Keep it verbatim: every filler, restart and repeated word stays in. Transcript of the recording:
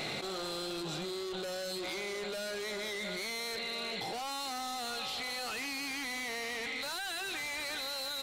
أنزل إليهم خاشعين لله